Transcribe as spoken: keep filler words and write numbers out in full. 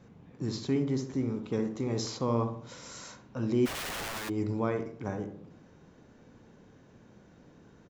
the strangest thing okay I think I saw a lady in white like